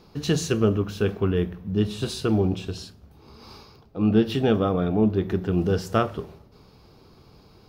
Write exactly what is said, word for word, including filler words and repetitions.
De ce să mă duc să culeg? De ce să muncesc? Îmi dă cineva mai mult decât îmi dă statul?